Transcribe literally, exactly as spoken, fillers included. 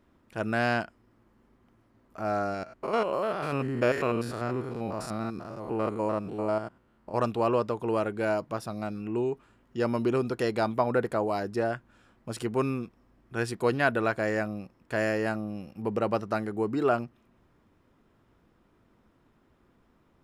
Karena uh, lebih baik kalau misalkan lu ketemu pasangan atau keluarga orang tua orang tua lu atau keluarga pasangan lu yang memilih untuk kayak gampang udah di K U A aja, meskipun resikonya adalah kayak yang kayak yang beberapa tetangga gue bilang,